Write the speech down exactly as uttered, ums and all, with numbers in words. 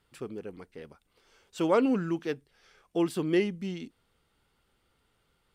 for Miriam Makeba. So one will look at also maybe